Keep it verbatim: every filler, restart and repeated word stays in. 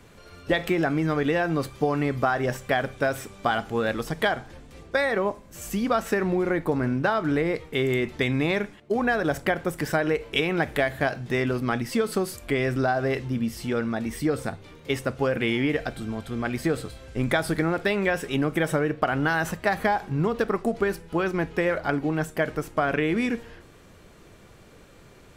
ya que la misma habilidad nos pone varias cartas para poderlo sacar. Pero sí va a ser muy recomendable eh, tener una de las cartas que sale en la caja de los maliciosos, que es la de División Maliciosa. Esta puede revivir a tus monstruos maliciosos. En caso de que no la tengas y no quieras abrir para nada esa caja, no te preocupes, puedes meter algunas cartas para revivir.